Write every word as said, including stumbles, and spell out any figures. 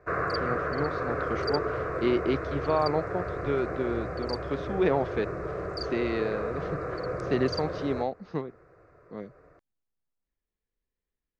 qui influence notre choix et, et qui va à l'encontre de, de, de notre souhait en fait. C'est euh, c'est les sentiments. Ouais. Ouais.